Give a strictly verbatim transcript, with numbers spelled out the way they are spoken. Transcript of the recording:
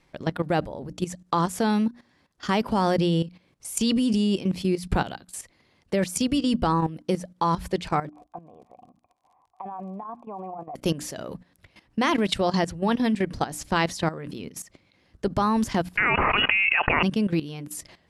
like a rebel with these awesome, high-quality C B D-infused products. Their C B D balm is off the charts amazing, and I'm not the only one that thinks so. Mad Ritual has one hundred plus five-star reviews. The balms have organic ingredients,